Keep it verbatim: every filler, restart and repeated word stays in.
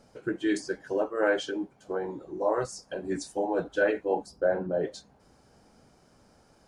produced a collaboration between Loris and his former Jayhawks bandmate.